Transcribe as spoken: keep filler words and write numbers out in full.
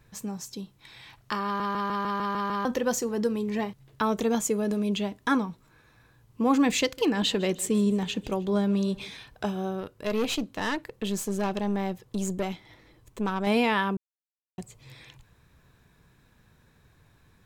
A treba si uvedomiť, že ale treba si uvedomiť, že áno, môžeme všetky naše veci, naše problémy uh, riešiť tak, že sa zavrieme v izbe v tmavej a